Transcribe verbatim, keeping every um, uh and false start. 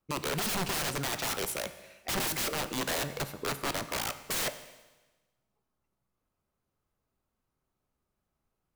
we do. We can count as a match, obviously. And this guy won't either if, if we don't go out. But